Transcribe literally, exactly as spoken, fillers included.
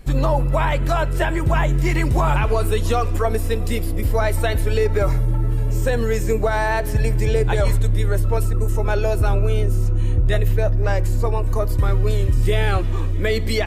To know why, God tell me why it didn't work. I was a young promising dips before I signed to label. Same reason why I had to leave the label. I used to be responsible for my loss and wins. Then it felt like someone cut my wings. Damn, maybe I